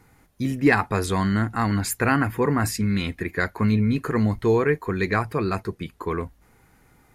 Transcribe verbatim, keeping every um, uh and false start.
Il diapason ha una strana forma asimmetrica con il micromotore collegato al lato piccolo.